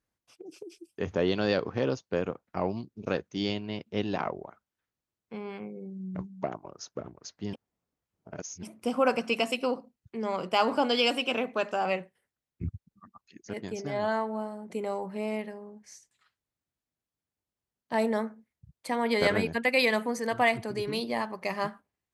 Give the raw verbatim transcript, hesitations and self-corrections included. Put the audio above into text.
Está lleno de agujeros, pero aún retiene el agua. Mm, Vamos, vamos, bien. Más. Te juro que estoy casi que... bus- No, estaba buscando ya casi que respuesta. A ver. Piensa, Ya tiene piensa. agua, tiene agujeros. Ay, no. Chamo, yo Te ya me di rindes. cuenta que yo no funciono para esto. Dime y ya, porque ajá.